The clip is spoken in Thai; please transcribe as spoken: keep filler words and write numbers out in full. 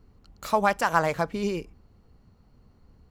เขาวัดจากอะไรครับพี่